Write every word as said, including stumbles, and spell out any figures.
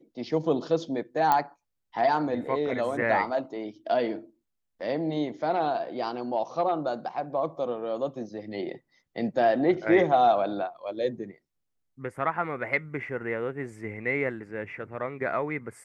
تشوف الخصم بتاعك هيعمل ايه بيفكر لو انت ازاي. عملت ايه. ايوه فاهمني. فانا يعني مؤخرا بقت بحب اكتر الرياضات الذهنيه. انت ليك ايوه، فيها ولا ولا ايه الدنيا؟ بصراحة ما بحبش الرياضات الذهنية اللي زي الشطرنج قوي، بس